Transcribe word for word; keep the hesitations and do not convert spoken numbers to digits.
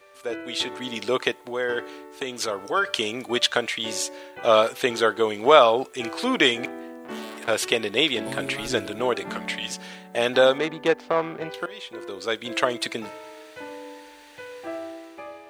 that we should really look at where things are working, which countries uh, things are going well, including uh, Scandinavian countries and the Nordic countries, and uh, maybe get some inspiration of those. I've been trying to con-